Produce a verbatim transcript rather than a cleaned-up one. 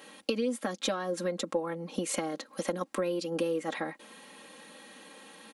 "It is that Giles Winterbourne," he said, with an upbraiding gaze at her.